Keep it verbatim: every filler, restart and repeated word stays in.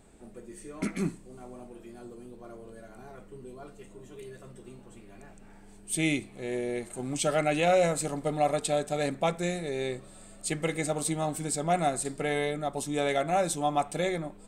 competición, una buena oportunidad el domingo para volver a ganar ante un rival que es curioso que lleve tanto tiempo sin ganar. Sí, eh, con muchas ganas ya, a ver si rompemos la racha esta de empate. Eh, siempre que se aproxima un fin de semana, siempre una posibilidad de ganar, de sumar más tres, que no,